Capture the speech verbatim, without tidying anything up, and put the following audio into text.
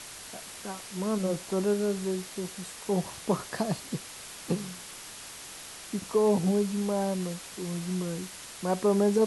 Tá, mano, todas as vezes que eu fiz ficou uma porcaria. Ficou ruim demais, mano. Ficou ruim demais. Mas pelo menos eu